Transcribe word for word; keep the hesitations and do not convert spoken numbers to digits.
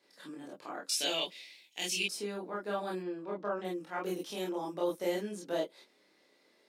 coming to the park. So as you two, we're going, we're burning probably the candle on both ends, but